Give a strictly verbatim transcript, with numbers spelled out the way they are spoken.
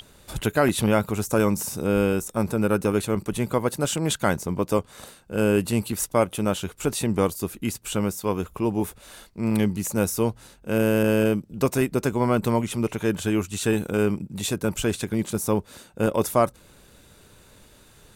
czekaliśmy. Ja, korzystając z anteny radiowej, chciałbym podziękować naszym mieszkańcom, bo to dzięki wsparciu naszych przedsiębiorców i z przemysłowych klubów biznesu do, tej, do tego momentu mogliśmy doczekać, że już dzisiaj, dzisiaj te przejścia graniczne są otwarte.